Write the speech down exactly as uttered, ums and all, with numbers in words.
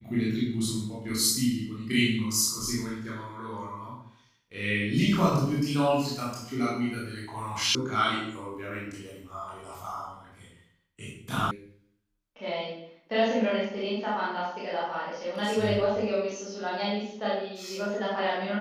in cui le tribù sono un po' più ostili, con i gringos, così come li chiamano loro, no? E lì quanto più ti inoltri, tanto più la guida deve conoscere locali, ovviamente gli animali, la fauna, che è tanto. Ok, però sembra un'esperienza fantastica da fare, cioè una di quelle Sì. cose che ho messo sulla mia lista di, di cose da fare almeno